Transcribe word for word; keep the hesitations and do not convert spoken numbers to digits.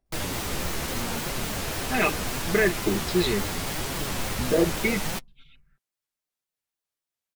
Ah, Brad Pitt, sì. Brad Pitt